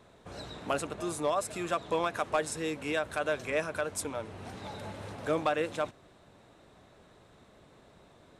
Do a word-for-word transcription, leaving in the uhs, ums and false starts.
Uma lição para todos nós que o Japão é capaz de se reerguer a cada guerra, a cada tsunami. Gambare, Japão.